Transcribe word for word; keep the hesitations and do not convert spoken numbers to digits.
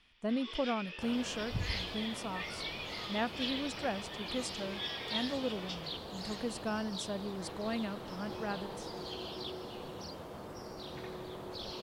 Then he put on a clean shirt and clean socks, and after he was dressed, he kissed her and the little one, and took his gun and said he was going out to hunt rabbits.